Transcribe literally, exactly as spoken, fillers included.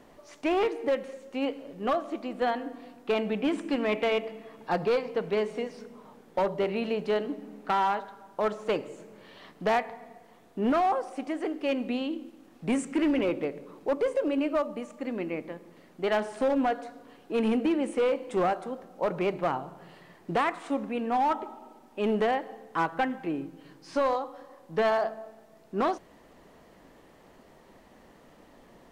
states that no citizen can be discriminated against the basis of their religion, caste or sex. That no citizen can be discriminated. What is the meaning of discriminator? There are so much. In Hindi we say chuachut or bhedbhav. That should be not in the uh, country. So the no